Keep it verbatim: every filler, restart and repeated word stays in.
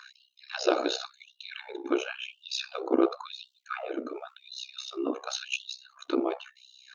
Для захисту квартири від пожежі і світокороткого замикання рекомендується установка сучасних автоматів